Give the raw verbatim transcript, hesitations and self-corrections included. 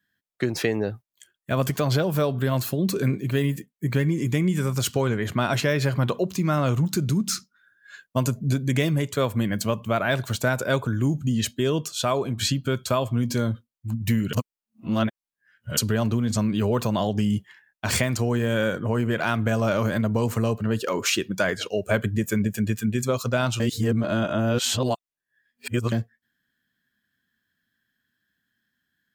kunt vinden. Ja, wat ik dan zelf wel briljant vond, en ik weet niet, ik weet niet, ik denk niet dat dat een spoiler is, maar als jij zeg maar de optimale route doet, want het, de, de game heet twaalf minutes, wat waar eigenlijk voor staat, elke loop die je speelt zou in principe twaalf minuten duren. Wat ze briljant doen is dan, je hoort dan al die agent hoor je, hoor je weer aanbellen en naar boven lopen en dan weet je, oh shit, mijn tijd is op. Heb ik dit en dit en dit en dit wel gedaan? Zo weet je hem uh, uh, sla-